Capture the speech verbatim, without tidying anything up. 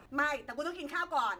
ไม่แต่กูต้องกินข้าวก่อน